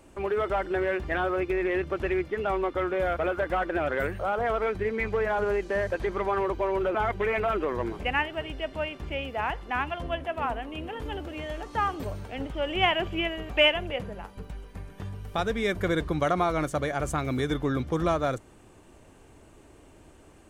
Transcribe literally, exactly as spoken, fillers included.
முடிவை காட்டினவர்கள் ஜனாதிபதிக்கு இதில் எதிர்ப்பு தெரிவித்து தமிழ் மக்களுடைய பலத்தை காட்டினவர்கள். அதனால அவர்கள் திரும்பியும் போய் ஜனாதிபதிட்ட சத்தியப்பிரமாணம் கொடுக்கணும் நாங்கள் பிள்ளைன்னு சொல்றோம். ஜனாதிபதிட்ட போய் செய்தால் நாங்கள் உங்கள்கிட்ட வாரம் நீங்கள் எங்களுக்குரியதை தாங்கோ என்று சொல்லி அரசியல் பேரம் பேசலாம். பதவியேற்கவிருக்கும் வடமாகாண சபை அரசாங்கம் எதிர்கொள்ளும் பொருளாதார